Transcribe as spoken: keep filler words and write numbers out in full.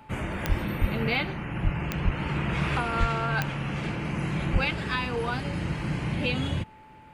And then uh, when I want him